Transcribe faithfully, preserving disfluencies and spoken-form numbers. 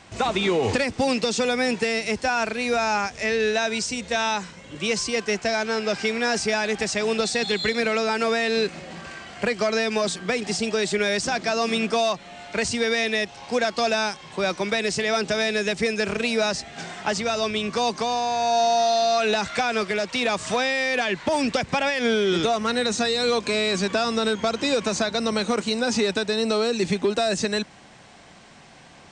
Estadio. Tres puntos solamente está arriba en la visita. diecisiete está ganando a Gimnasia en este segundo set. El primero lo ganó Bell. Recordemos, veinticinco diecinueve. Saca Domingo. Recibe Bennett. Curatola. Juega con Bennett. Se levanta Bennett. Defiende Rivas. Allí va Domingo con Lascano que la tira afuera. El punto es para Bell. De todas maneras hay algo que se está dando en el partido. Está sacando mejor Gimnasia y está teniendo Bell dificultades en el...